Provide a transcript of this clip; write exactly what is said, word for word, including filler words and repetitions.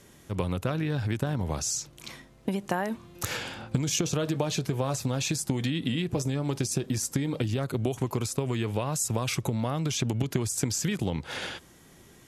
Ба Наталія, вітаємо вас. Вітаю. Ну що ж, раді бачити вас в нашій студії і познайомитися із тим, як Бог використовує вас, вашу команду, щоб бути ось цим світлом.